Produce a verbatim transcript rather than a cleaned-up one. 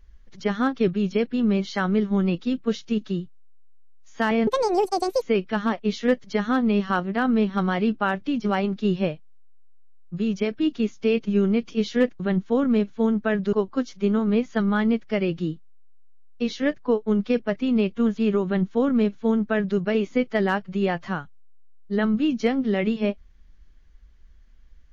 जहां के बीजेपी में शामिल होने की पुष्टि की। सायन न्यूज एजेंसी से कहा इशरत जहां ने हावड़ा में हमारी पार्टी ज्वाइन की है। बीजेपी की स्टेट यूनिट इशरत चौदह में फोन पर दो को कुछ दिनों में सम्मानित करेगी। इशरत को उनके पति ने दो हज़ार चौदह में फोन पर दुबई से तलाक दिया था। लंबी जंग लड़ी है।